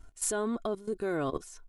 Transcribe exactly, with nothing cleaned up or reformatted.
Some of the girls